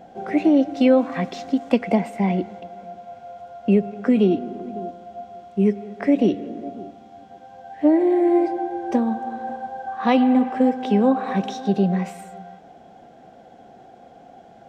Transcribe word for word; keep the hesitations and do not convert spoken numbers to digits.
ゆっくり息を吐き切ってください。ゆっくりゆっくりふーっと肺の空気を吐き切ります。